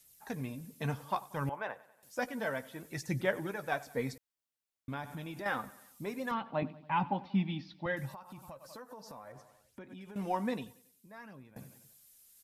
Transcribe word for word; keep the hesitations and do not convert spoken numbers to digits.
could mean in a hot thermal minute. Second direction is to get rid of that space, Mac Mini down. Maybe not like Apple T V squared hockey puck circle size, but even more mini, nano even.